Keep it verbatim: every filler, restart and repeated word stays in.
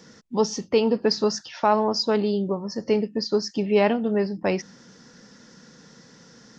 você tendo pessoas que falam a sua língua, você tendo pessoas que vieram do mesmo país